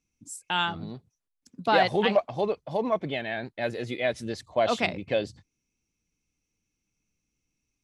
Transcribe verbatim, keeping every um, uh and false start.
Um, mm-hmm. But yeah, hold, I, them up, hold, hold them up again, Anne, as, as you answer this question, okay. because